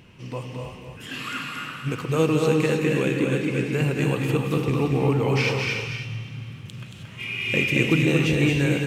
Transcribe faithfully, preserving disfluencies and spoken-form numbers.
مقدار زكاة الواجبة بالذهب والفضة ربع العشر، أي في كل عشرين